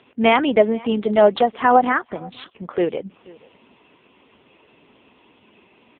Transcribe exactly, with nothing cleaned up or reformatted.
Mammy doesn't seem to know just how it happened, she concluded.